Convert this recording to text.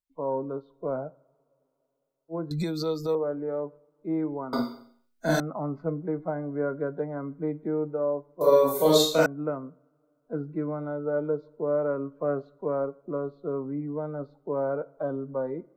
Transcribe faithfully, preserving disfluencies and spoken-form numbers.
whole square, which gives us the value of E one. And on simplifying, we are getting amplitude of uh, first pendulum is given as L square alpha square plus uh, V one square L by